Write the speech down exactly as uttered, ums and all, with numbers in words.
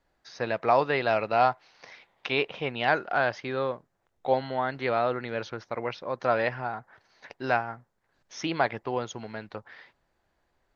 Se le aplaude y la verdad, qué genial ha sido cómo han llevado el universo de Star Wars otra vez a la cima que tuvo en su momento.